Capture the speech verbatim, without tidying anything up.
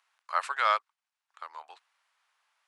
I forgot, I mumbled.